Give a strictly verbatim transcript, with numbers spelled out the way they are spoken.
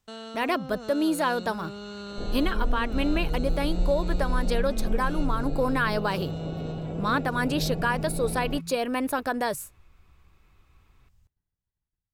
ॾाढा बदतमीज़ आहियो तव्हां। हिन अपार्टमेंट में अॼु ताईं को बि तव्हां जहिड़ो झगड़ालू माण्हू कोन आयो आहे। मां तव्हां जी शिकायत सोसाइटी चेयरमैन सां कंदसि।